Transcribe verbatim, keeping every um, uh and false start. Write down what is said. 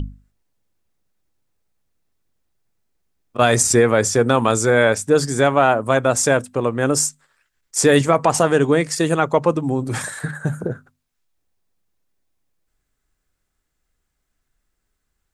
Vai ser, vai ser. Não, mas é, se Deus quiser, vai, vai dar certo. Pelo menos se a gente vai passar vergonha, que seja na Copa do Mundo.